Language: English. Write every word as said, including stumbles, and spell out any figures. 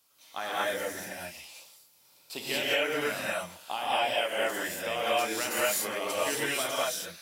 I have everything. Together with him, I have everything. God is remembering. Here's my question.